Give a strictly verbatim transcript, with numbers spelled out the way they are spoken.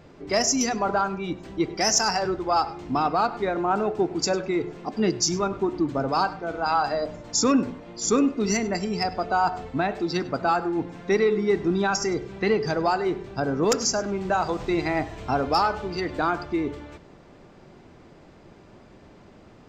कैसी है मर्दानगी, ये कैसा है रुतबा, माँ बाप के अरमानों को कुचल के अपने जीवन को तू बर्बाद कर रहा है। सुन सुन तुझे नहीं है पता, मैं तुझे बता दूं, तेरे लिए दुनिया से तेरे घर वाले हर रोज शर्मिंदा होते हैं, हर बार तुझे डांट के